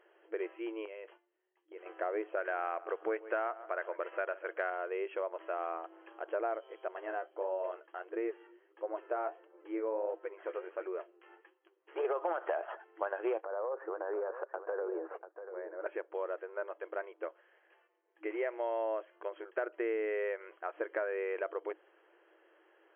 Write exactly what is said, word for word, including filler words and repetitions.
Beresini es quien encabeza la propuesta. Para conversar acerca de ello vamos a, a charlar esta mañana con Andrés. ¿Cómo estás? Diego Penizzotto te saluda. Diego, ¿cómo estás? Buenos días para vos y buenos días a toda la audiencia. Bueno, gracias por atendernos tempranito. Queríamos consultarte acerca de la propuesta